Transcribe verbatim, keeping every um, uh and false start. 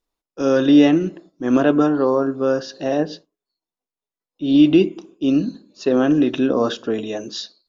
Early and memorable role was as Edith in "Seven Little Australians".